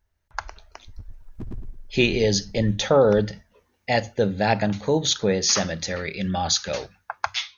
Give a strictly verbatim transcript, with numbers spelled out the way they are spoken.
He is interred at the Vagankovskoye Cemetery in Moscow.